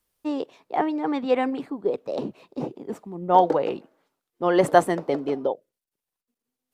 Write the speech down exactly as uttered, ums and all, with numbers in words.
Sí, y a mí no me dieron mi juguete. Es como, no, güey, no le estás entendiendo.